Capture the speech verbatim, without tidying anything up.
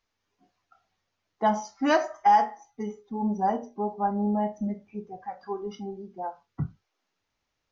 Das Fürsterzbistum Salzburg war niemals Mitglied der Katholischen Liga.